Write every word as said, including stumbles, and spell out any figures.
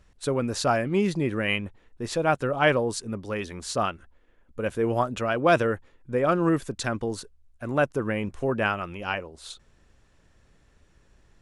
So when the Siamese need rain, they set out their idols in the blazing sun. But if they want dry weather, they unroof the temples and let the rain pour down on the idols.